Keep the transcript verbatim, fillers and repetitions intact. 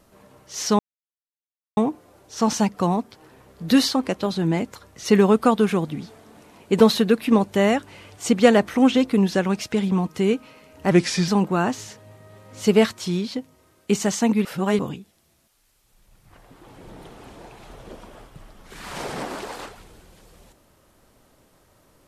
cent, cent cinquante, deux cent quatorze mètres, c'est le record d'aujourd'hui. Et dans ce documentaire, c'est bien la plongée que nous allons expérimenter avec ses angoisses, ses vertiges et sa singularité.